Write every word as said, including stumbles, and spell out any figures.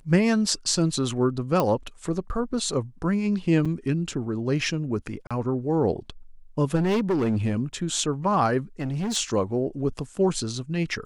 Man's senses were developed for the purpose of bringing him into relation with the outer world, of enabling him to survive in his struggle with the forces of nature.